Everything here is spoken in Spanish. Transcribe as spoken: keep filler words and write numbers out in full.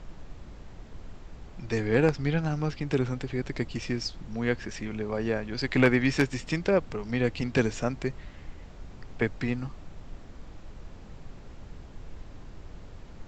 De veras, mira nada más que interesante. Fíjate que aquí sí es muy accesible. Vaya, yo sé que la divisa es distinta, pero mira qué interesante. Pepino.